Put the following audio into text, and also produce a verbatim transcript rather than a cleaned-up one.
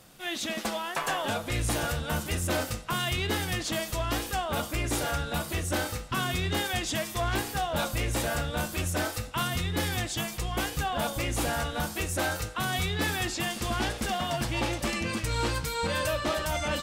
La pizza, la pizza, ahí de vez en cuando. La pizza, la pizza, ahí de vez en cuando. La pizza, la pizza, ahí de vez en cuando. La pizza, la pizza, ahí de vez en cuando. Pero con la